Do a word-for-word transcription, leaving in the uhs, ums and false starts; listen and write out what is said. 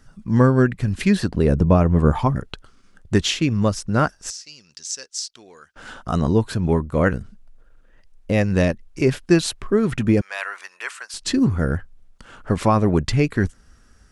murmured confusedly at the bottom of her heart that she must not seem to set store on the Luxembourg garden, and that if this proved to be a matter of indifference to her, her father would take her